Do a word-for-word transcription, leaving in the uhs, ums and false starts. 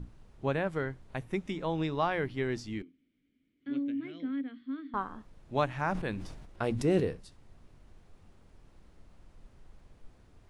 Whatever, I think the only liar here is you. Oh what the my hell? God, aha. What happened? I did it.